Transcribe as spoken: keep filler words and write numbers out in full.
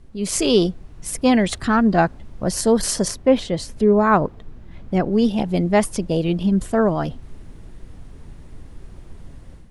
You see, Skinner's conduct was so suspicious throughout that we have investigated him thoroughly.